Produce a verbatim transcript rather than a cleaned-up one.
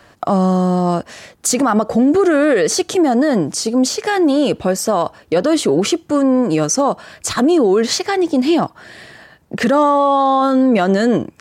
어, 지금 아마 공부를 시키면은 지금 시간이 벌써 여덟 시 오십 분이어서 잠이 올 시간이긴 해요. 그러면은